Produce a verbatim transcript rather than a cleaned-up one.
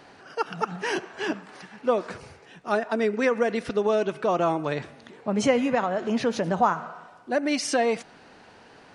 Look, I, I mean, we're ready for the word of God, aren't we? 我们现在预备好了领受神的话。Let me say